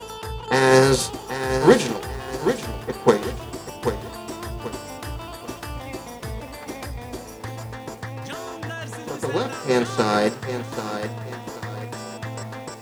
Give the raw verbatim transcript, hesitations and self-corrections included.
as original, original equation, equation, equation. So the left-hand side, hand side, hand side.